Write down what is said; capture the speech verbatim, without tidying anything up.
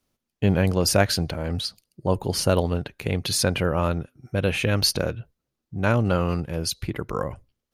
In Anglo-Saxon times, local settlement came to centre on Medeshamsted, now known as Peterborough.